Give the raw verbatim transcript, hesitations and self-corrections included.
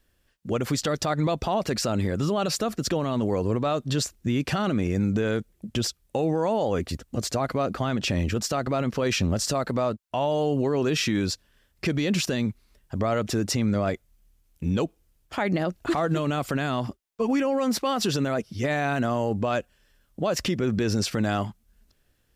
What if we start talking about politics on here? There's a lot of stuff that's going on in the world. What about just the economy and the just overall? Like, let's talk about climate change. Let's talk about inflation. Let's talk about all world issues. Could be interesting. I brought it up to the team. And they're like, nope. Hard no. Hard no, not for now. But we don't run sponsors. And they're like, yeah, I know, but let's keep it a business for now.